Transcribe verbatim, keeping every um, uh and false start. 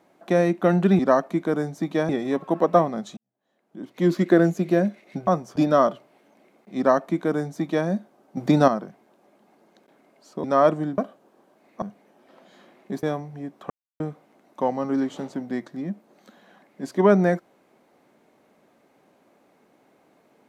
क्या है country, Iraq की करेंसी क्या है ये आपको पता होना चाहिए कि उसकी करेंसी क्या है, दिनार। इराक की करेंसी क्या है, दिनार है। सो दिनार विल बी, इसे हम ये थर्ड कॉमन रिलेशनशिप देख लिए। इसके बाद नेक्स्ट